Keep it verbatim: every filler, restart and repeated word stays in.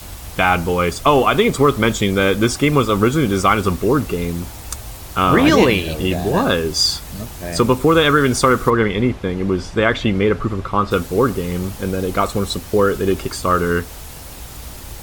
bad boys. Oh, I think it's worth mentioning that this game was originally designed as a board game. Um, really? It that. was. Okay. So before they ever even started programming anything, it was they actually made a proof of concept board game, and then it got so much support. They did Kickstarter.